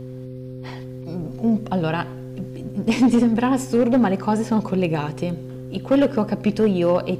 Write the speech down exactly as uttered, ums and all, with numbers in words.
Un, allora, ti sembrerà assurdo, ma le cose sono collegate. E quello che ho capito io, e